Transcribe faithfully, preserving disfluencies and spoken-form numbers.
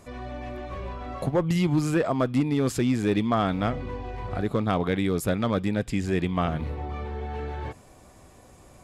kuba byibuze amadini yose yizera Imana, ariko ntabwo ari yose, hari n'amadini atizera Imana.